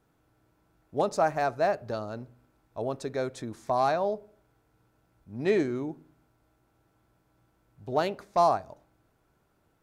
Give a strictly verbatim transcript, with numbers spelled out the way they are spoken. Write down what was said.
Once I have that done, I want to go to File, New, Blank File.